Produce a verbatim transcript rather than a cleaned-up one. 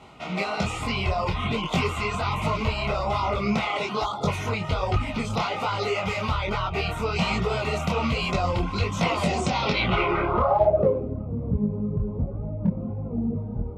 Gunsito, and kisses off for me though. Automatic lock the free throw. This life I live, it might not be for you, but it's for me though. Legit, this is how we roll.